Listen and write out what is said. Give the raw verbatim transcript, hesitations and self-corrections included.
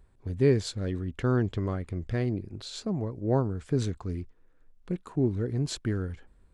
With this I returned to my companions, somewhat warmer physically, but cooler in spirit.